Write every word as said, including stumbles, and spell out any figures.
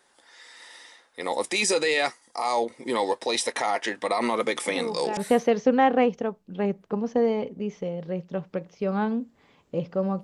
You know, if these are there, I'll, you know, replace the cartridge, but I'm not a big fan of those. Hacerse una registro, re- ¿cómo se dice? Retrospección es como